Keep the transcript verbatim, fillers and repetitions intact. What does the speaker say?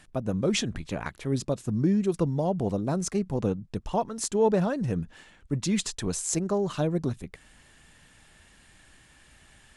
but the motion picture actor is but the mood of the mob or the landscape or the department store behind him, reduced to a single hieroglyphic.